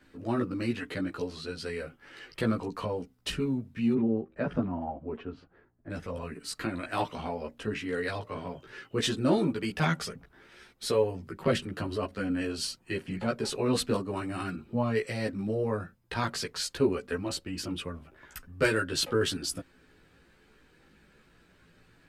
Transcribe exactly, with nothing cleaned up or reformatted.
One of the major chemicals is a, a chemical called two butyl ethanol, which is an ethanol, it's kind of an alcohol, a tertiary alcohol, which is known to be toxic. So the question comes up then is, if you got this oil spill going on, why add more toxics to it? There must be some sort of better dispersants.